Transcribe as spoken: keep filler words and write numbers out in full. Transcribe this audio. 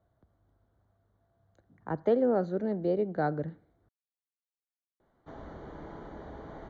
отель лазурный берег гагры